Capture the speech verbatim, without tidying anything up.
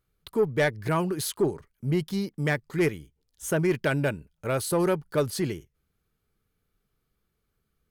को background score Mickey McCleary, Samir Tandon र सौरभ कल्सीले